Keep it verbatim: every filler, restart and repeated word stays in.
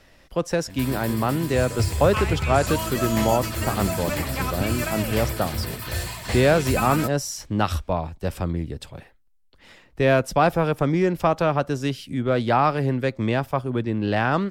Prozess gegen einen Mann, der bis heute bestreitet, für den Mord verantwortlich zu sein, Andreas Darso. Der, Sie ahnen es, Nachbar der Familie Toll. Der zweifache Familienvater hatte sich über Jahre hinweg mehrfach über den Lärm